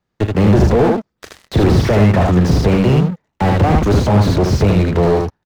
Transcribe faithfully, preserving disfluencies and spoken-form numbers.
indivisible, to restrain government spending and back responsible spending bill